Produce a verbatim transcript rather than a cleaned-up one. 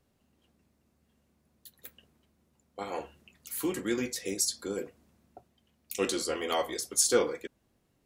Wow, food really tastes good. Which is, I mean, obvious, but still, like,